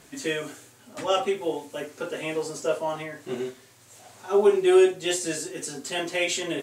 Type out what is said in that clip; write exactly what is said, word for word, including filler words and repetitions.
Too. A lot of people like put the handles and stuff on here. Mm-hmm. I wouldn't do it just as it's a temptation.